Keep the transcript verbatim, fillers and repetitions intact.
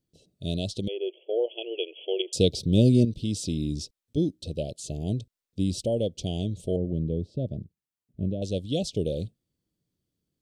An estimated four hundred forty-six million P Cs boot to that sound, the startup chime for Windows seven. And as of yesterday,